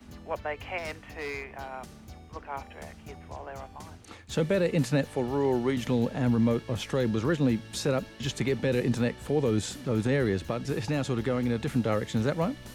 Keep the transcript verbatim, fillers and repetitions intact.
what they can to um, look after our kids while they're online. So Better Internet for Rural, Regional and Remote Australia was originally set up just to get better internet for those those areas, but it's now sort of going in a different direction. Is that right?